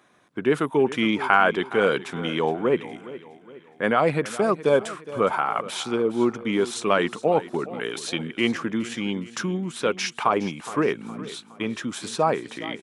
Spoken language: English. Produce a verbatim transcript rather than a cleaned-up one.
The difficulty had occurred to me already, and I had felt that perhaps there would be a slight awkwardness in introducing two such tiny friends into society.